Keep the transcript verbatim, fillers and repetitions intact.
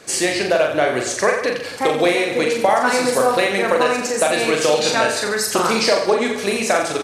Decision that have now restricted Thank the way in which pharmacists were claiming for this that has resulted in this. So Taoiseach, will you please answer the